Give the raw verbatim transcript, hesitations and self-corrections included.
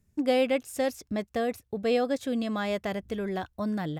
Guided search methods ഉപയോഗശൂന്യമായ തരത്തിലുള്ള ഒന്നല്ല.